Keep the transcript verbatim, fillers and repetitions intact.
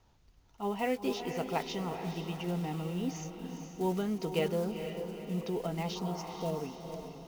Our heritage is a collection of individual memories woven together into a national story.